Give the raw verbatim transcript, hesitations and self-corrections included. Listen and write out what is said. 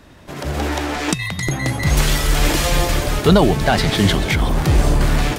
轮到我们大显身手的时候，